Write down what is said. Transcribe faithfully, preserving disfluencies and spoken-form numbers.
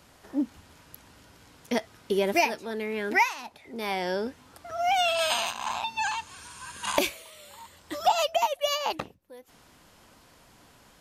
Uh, you gotta Red. flip one around. Red. No. Red. Red, red, red. Flip.